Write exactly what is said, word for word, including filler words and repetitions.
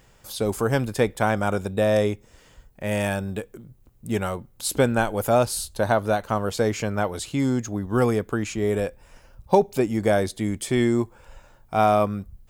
So for him to take time out of the day and, you know, spend that with us to have that conversation, that was huge. We really appreciate it. Hope that you guys do too. Um,